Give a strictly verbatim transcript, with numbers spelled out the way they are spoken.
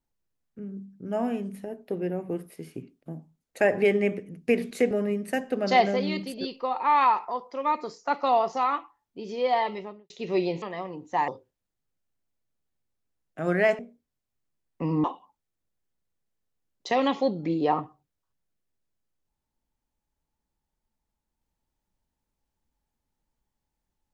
Mm, no, insetto però forse sì, no. Cioè viene, percepo un insetto ma Cioè, non è se un io ti insetto. dico, ah, ho trovato sta cosa, dici, eh, mi fanno schifo gli insetti, non è un insetto. È un rettile? No, c'è una fobia.